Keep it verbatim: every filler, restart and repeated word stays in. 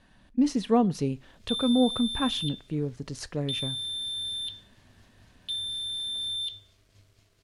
Missus Romsey took a more compassionate view of the disclosure.